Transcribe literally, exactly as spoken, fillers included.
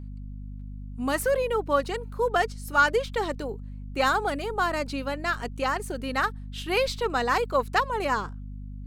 મસૂરીનું ભોજન ખૂબ જ સ્વાદિષ્ટ હતું. ત્યાં મને મારા જીવનના અત્યાર સુધીના શ્રેષ્ઠ મલાઈ કોફ્તા મળ્યા.